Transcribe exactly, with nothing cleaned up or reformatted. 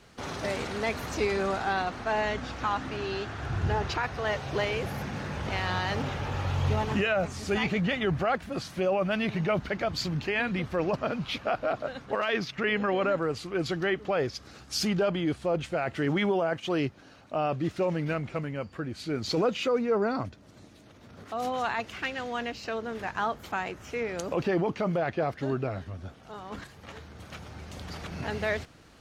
Right next to uh, fudge, coffee, no chocolate place, and you want to yes, so you can get your breakfast fill, and then you can go pick up some candy for lunch or ice cream or whatever. It's, it's a great place. C W Fudge Factory. We will actually uh, be filming them coming up pretty soon. So let's show you around. Oh, I kind of want to show them the outside too. Okay, we'll come back after we're done with it. Oh, and there's